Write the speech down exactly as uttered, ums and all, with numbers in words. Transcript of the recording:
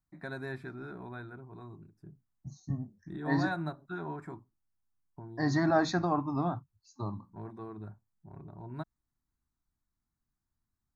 Ankara'da yaşadığı olayları falan anlatıyor. Bir olay Ece, anlattı, o çok komik. Ece ile Ayşe de orada değil mi? İkisi de orada. Orada orada. Orada. Onlar